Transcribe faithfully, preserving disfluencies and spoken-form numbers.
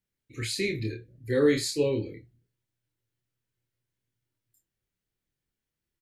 perceived it very slowly.